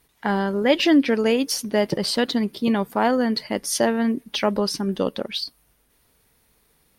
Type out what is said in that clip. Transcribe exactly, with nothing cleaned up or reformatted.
Uh, legend relates that a certain king of Ireland had seven troublesome daughters.